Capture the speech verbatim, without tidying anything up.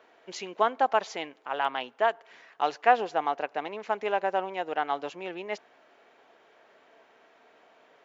un cinquanta per cent, a la meitat, els casos de maltractament infantil a Catalunya durant el dos mil vint és